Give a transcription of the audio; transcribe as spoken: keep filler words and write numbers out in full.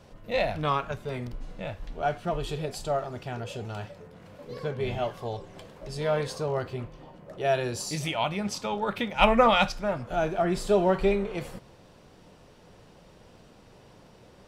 Yeah. Not a thing. Yeah. I probably should hit start on the counter, shouldn't I? It could be helpful. Is the audio still working? Yeah, it is. Is the audience still working? I don't know. Ask them. Uh, are you still working? If